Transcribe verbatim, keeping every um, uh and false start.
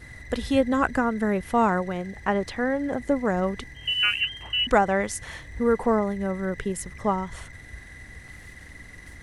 But he had not gone very far when, at a turn of the road, brothers who were quarreling over a piece of cloth.